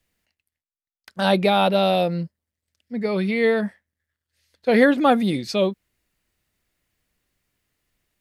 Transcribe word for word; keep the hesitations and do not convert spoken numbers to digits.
I got, um, let me go here. So here's my view. So